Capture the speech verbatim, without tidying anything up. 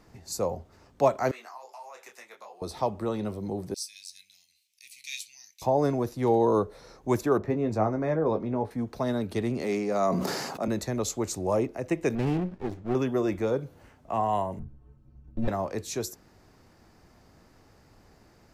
So, but I mean, all, all I could think about was how brilliant of a move this is. And um, if you guys want to call in with your with your opinions on the matter, let me know if you plan on getting a um, a Nintendo Switch Lite. I think the name is really, really good. Um, you know, it's just